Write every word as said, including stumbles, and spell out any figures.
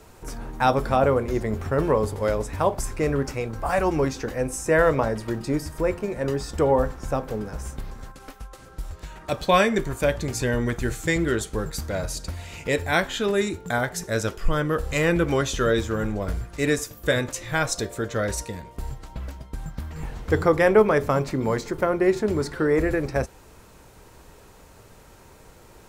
Avocado and even primrose oils help skin retain vital moisture, and ceramides reduce flaking and restore suppleness. Applying the Perfecting Serum with your fingers works best. It actually acts as a primer and a moisturizer in one. It is fantastic for dry skin. The Kogendo Maifanchi Moisture Foundation was created and tested